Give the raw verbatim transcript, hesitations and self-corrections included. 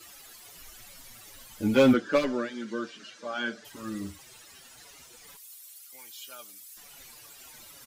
And then the covering in verses five through twenty-seven.